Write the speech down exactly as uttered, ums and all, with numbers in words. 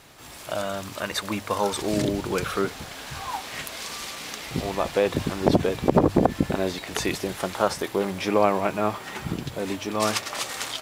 um, and it's weeper holes all the way through. All that bed and this bed, and as you can see it's doing fantastic. We're in July right now, early July.